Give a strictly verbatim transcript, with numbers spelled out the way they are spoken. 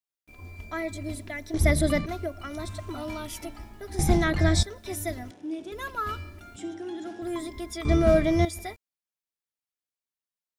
Ayrıca gözlükten kimseye söz etmek yok. Anlaştık mı? Anlaştık. Yoksa senin arkadaşlığını keserim. Neden ama? Çünkü müdür okula yüzük getirdiğimi öğrenirse